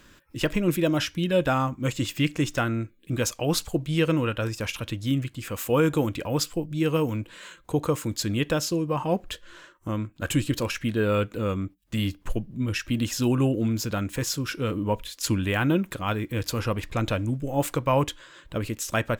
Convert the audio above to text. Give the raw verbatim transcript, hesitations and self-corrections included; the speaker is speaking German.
Ich habe hin und wieder mal Spiele, da möchte ich wirklich dann irgendwas ausprobieren oder dass ich da Strategien wirklich verfolge und die ausprobiere und gucke, funktioniert das so überhaupt? Ähm, natürlich gibt es auch Spiele, ähm, die pro- spiele ich solo, um sie dann fest zu, äh, überhaupt zu lernen. Gerade äh, zum Beispiel habe ich Planta Nubo aufgebaut. Da habe ich jetzt drei,